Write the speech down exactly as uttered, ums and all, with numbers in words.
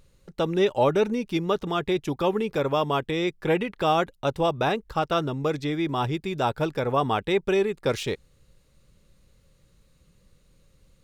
તમને ઓર્ડરની કિંમત માટે ચૂકવણી કરવા માટે ક્રેડિટ કાર્ડ અથવા બેંક ખાતા નંબર જેવી માહિતી દાખલ કરવા માટે પ્રેરિત કરશે.